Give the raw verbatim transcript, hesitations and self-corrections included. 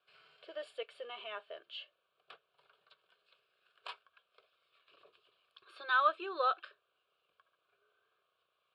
to the six and a half inch. So now if you look,